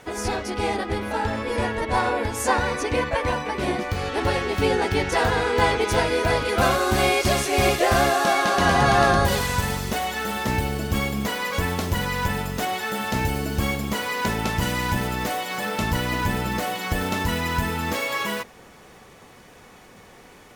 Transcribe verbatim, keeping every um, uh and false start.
It's time to get up and fight. You got the power inside to get back up again. And when you feel like you're done, let me tell you that you've only just begun.